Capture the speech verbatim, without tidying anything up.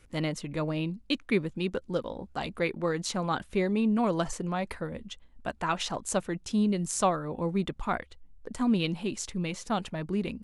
Then answered Gawain, It grieveth me but little. Thy great words shall not fear me, nor lessen my courage. But thou shalt suffer teen and sorrow, or we depart. But tell me in haste who may staunch my bleeding.